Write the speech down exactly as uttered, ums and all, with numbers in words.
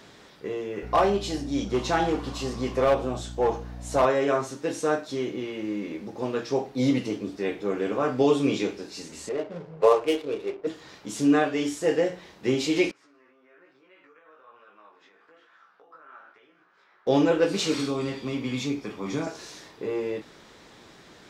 e, aynı çizgiyi, geçen yılki çizgiyi Trabzonspor sahaya yansıtırsa ki e, bu konuda çok iyi bir teknik direktörleri var, bozmayacaktır çizgisini, vazgeçmeyecektir. İsimler değişse de değişecek isimlerin yerine yine görev adamlarını alacaktır. O kanaatteyim. Onları da bir şekilde oynatmayı bilecektir hoca. E,